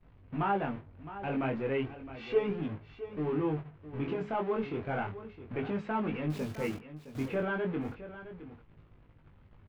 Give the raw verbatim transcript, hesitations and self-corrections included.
malam, almajirai, shehi, kolo, bikin sabuwar shekara, bikin samun yancin kai, bikin ranar dimokuraɗiyya.